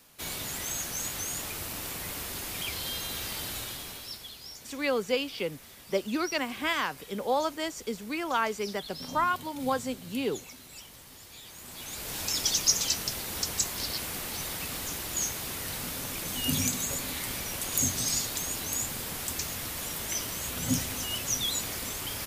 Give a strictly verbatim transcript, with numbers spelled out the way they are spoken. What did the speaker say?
Realization that you're going to have in all of this is realizing that the problem wasn't you.